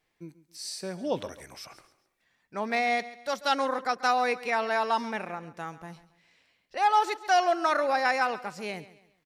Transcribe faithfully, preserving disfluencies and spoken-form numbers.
se huoltorakennus on? No mene tuosta nurkalta oikealle ja Lammenrantaan päin. Siellä on sitten ollut norua ja jalkasien.